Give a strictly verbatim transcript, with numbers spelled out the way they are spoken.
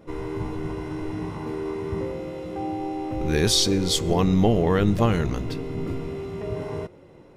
This is one more environment.